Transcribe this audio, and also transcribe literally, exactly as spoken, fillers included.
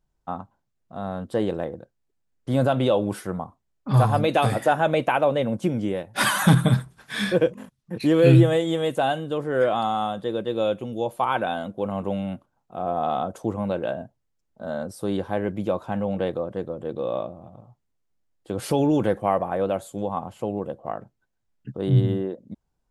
啊，嗯、这一类的。毕竟咱比较务实嘛，咱还啊，没达，对，咱还没达到那种境界。因为因是，为因为咱都是啊，这个这个中国发展过程中呃出生的人，呃，所以还是比较看重这个这个这个这个收入这块儿吧，有点俗哈，收入这块儿的，所嗯。以。